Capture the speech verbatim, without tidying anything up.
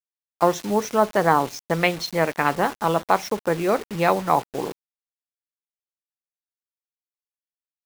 Als murs laterals, de menys llargada, a la part superior hi ha un òcul.